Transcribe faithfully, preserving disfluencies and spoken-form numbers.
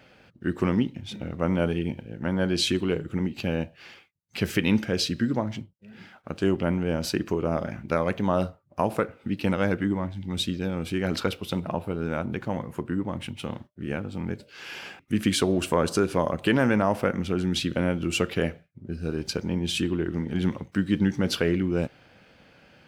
økonomi. Så hvordan er det, hvordan er det cirkulær økonomi kan, kan finde indpas i byggebranchen. Og det er jo blandt andet ved at se på, at der er, der er rigtig meget affald, vi genererer i byggebranchen, kan man sige. Det er jo cirka halvtreds procent af affaldet i verden, det kommer jo fra byggebranchen, så vi er der sådan lidt. Vi fik så ros for, i stedet for at genanvende affald, men så ligesom at sige, hvordan er det, du så kan hvad hedder det, tage den ind i cirkulær økonomi, og ligesom at bygge et nyt materiale ud af.